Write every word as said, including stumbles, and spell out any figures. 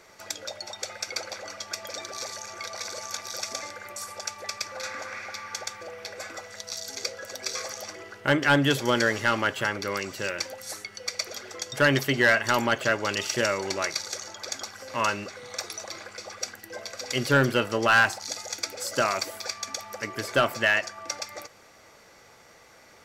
I'm, I'm just wondering how much I'm going to... I'm trying to figure out how much I want to show, like, on... in terms of the last stuff. Like, the stuff that